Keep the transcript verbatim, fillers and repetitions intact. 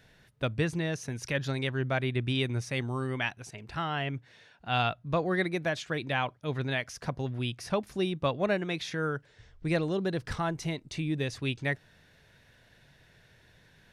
the business and scheduling everybody to be in the same room at the same time. Uh, but we're going to get that straightened out over the next couple of weeks, hopefully, but wanted to make sure we got a little bit of content to you this week. Next